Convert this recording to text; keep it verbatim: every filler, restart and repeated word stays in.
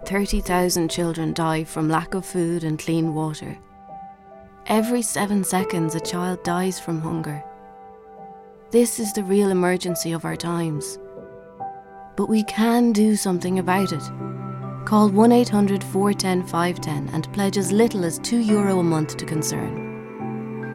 thirty thousand children die from lack of food and clean water. Every seven seconds, a child dies from hunger. This is the real emergency of our times. But we can do something about it. Call one eight hundred, four one zero, five one zero and pledge as little as two euro a month to Concern.